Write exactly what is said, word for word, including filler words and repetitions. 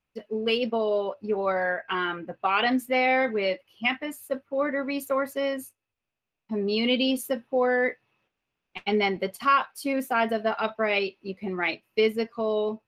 label your um, the bottoms there with campus support or resources, community support, and then the top two sides of the upright, you can write physical